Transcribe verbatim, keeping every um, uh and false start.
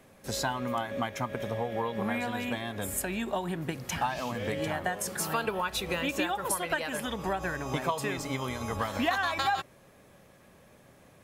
The sound of my, my trumpet to the whole world when really? I was in his band. And so you owe him big time. I owe him big time. Yeah, that's great. It's fun to watch you guys you, uh, you almost look like together. His little brother in a way, He calls too. me his evil younger brother. Yeah, I know.